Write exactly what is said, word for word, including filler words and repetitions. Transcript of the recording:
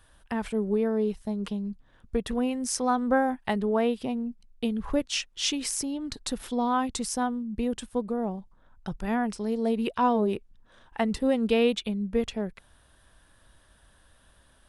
After weary thinking, between slumber and waking, in which she seemed to fly to some beautiful girl, apparently Lady Aoi, and to engage in bitter